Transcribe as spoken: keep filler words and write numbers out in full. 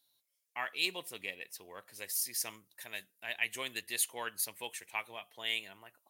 are able to get it to work because I see some kind of I, I joined the Discord and some folks are talking about playing and I'm like,